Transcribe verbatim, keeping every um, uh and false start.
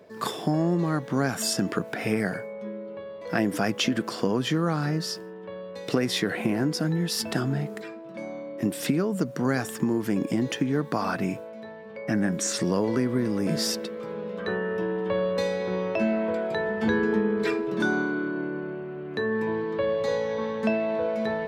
calm our breaths and prepare, I invite you to close your eyes, place your hands on your stomach, and feel the breath moving into your body and then slowly released.